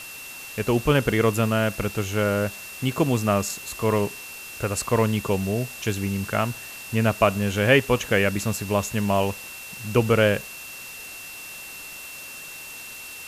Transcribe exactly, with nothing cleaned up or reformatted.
Je to úplne prirodzené, pretože nikomu z nás skoro, teda skoro nikomu, čes výnimkám, nenapadne, že hej, počkaj, ja by som si vlastne mal dobre